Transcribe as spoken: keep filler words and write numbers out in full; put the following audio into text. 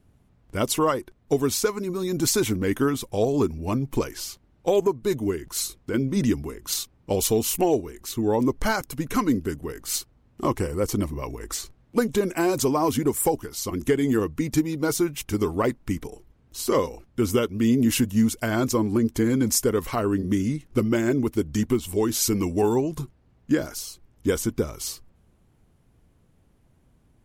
That's right. Over seventy million decision makers all in one place. All the big wigs and medium wigs. Also small wigs who are on the path to becoming big wigs. Okay, that's enough about wigs. LinkedIn Ads allows you to focus on getting your B two B message to the right people. So, does that mean you should use ads on LinkedIn instead of hiring me, the man with the deepest voice in the world? Yes. Yes, it does.